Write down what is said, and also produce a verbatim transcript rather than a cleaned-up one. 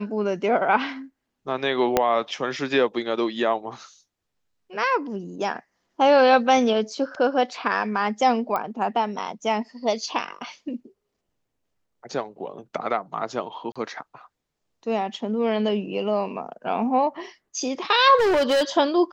步的地儿啊。那那个的话，全世界不应该都一样吗？那不一样。还有，要不然你就去喝喝茶，麻将馆打打麻将，喝喝茶。麻将馆打打麻将，喝喝茶。对啊，成都人的娱乐嘛。然后其他的，我觉得成都